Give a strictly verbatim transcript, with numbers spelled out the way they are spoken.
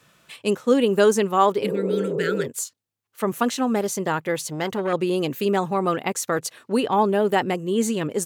including those involved in hormonal balance. From functional medicine doctors to mental well-being and female hormone experts, we all know that magnesium is